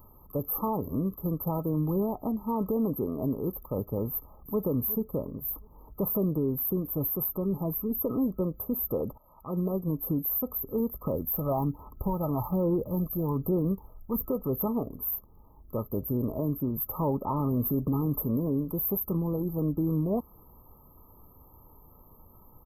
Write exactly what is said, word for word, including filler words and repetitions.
The chain can tell them where and how damaging an earthquake is within seconds. The Findus sensor system has recently been tested on magnitude six earthquakes around Porangahau and Geraldine with good results. Doctor Jen Andrews told R N Z nine ten E the system will even be more